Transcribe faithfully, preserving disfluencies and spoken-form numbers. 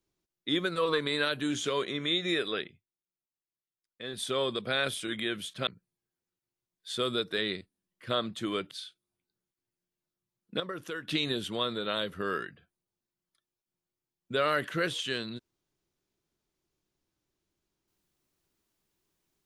even though they may not do so immediately. And so the pastor gives time so that they come to it. Number thirteen is one that I've heard. There are Christians